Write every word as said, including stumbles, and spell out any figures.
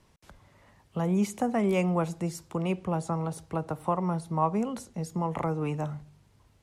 La llista de llengües disponibles en les plataformes mòbils és molt reduïda.